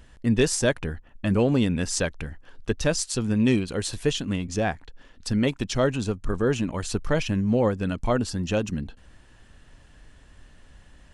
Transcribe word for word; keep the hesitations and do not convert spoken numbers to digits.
In this sector, and only in this sector, the tests of the news are sufficiently exact to make the charges of perversion or suppression more than a partisan judgment.